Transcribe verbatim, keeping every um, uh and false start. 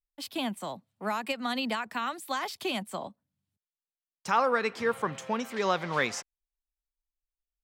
cancel. rocketmoney.com slash cancel. Tyler Reddick here from twenty-three eleven Race.